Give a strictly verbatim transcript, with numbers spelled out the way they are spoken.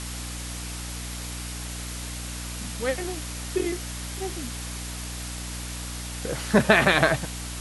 Bueno, sí.